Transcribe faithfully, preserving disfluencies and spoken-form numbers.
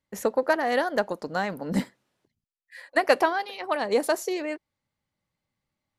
そこから選んだことないもんね。なんかたまにほら、優しいウェブ